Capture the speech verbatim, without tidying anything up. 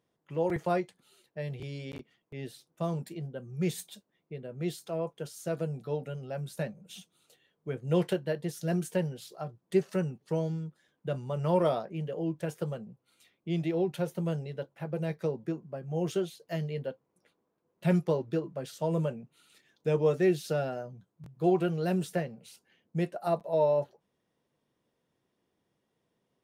glorified, and he is found in the midst, in the midst of the seven golden lampstands. We've noted that these lampstands are different from the menorah in the Old Testament. In the Old Testament, in the tabernacle built by Moses and in the temple built by Solomon, there were these uh, golden lampstands made up of